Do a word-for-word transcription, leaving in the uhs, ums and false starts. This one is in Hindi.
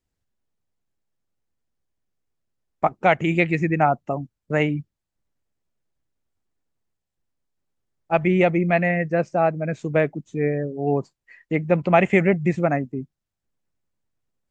पक्का, ठीक है, किसी दिन आता हूँ। वही। अभी अभी मैंने जस्ट आज मैंने सुबह कुछ अ, वो एकदम तुम्हारी फेवरेट डिश बनाई थी।